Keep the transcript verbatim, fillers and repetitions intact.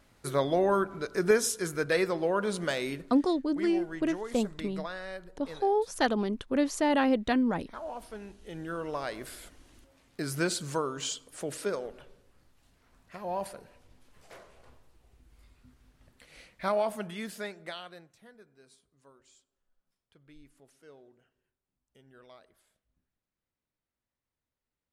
The Lord, this is the day the Lord has made. Uncle Woodley would have thanked me. The whole settlement would have said I had done right. How often in your life is this verse fulfilled? How often? How often do you think God intended this verse to be fulfilled in your life?